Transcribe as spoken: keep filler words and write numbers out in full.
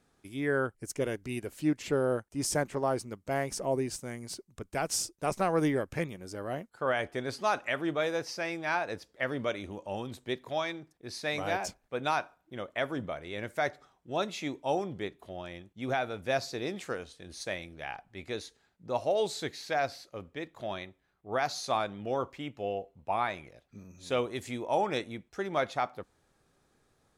year. It's going to be the future, decentralizing the banks, all these things. But that's that's not really your opinion. Is that right? Correct. And it's not everybody that's saying that. It's everybody who owns Bitcoin is saying right. that, but not, you know, everybody. And in fact, once you own Bitcoin, you have a vested interest in saying that, because the whole success of Bitcoin rests on more people buying it. Mm-hmm. So if you own it, you pretty much have to